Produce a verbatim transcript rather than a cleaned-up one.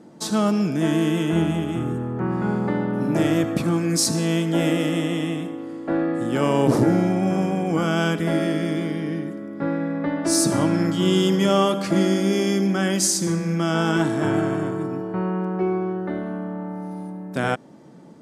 내 평생에 여호와를 섬기며 그 말씀만